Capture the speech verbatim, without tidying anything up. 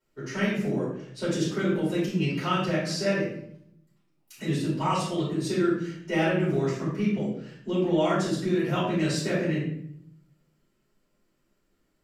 or trained for, such as critical thinking in context setting. It is impossible to consider data divorced from people. Liberal arts is good at helping us step in and